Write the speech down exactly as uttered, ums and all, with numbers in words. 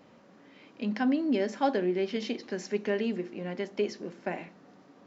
in coming years how the relationship specifically with United States will fare